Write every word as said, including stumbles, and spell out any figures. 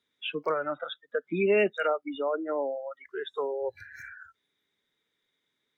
sopra le nostre aspettative, c'era bisogno di questo